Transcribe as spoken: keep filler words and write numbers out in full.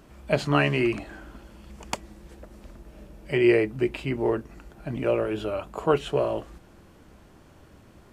S nine E eighty-eight big keyboard, and the other is a Kurzweil